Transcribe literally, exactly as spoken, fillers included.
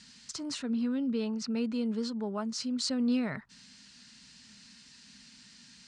Distance from human beings made the Invisible One seem so near.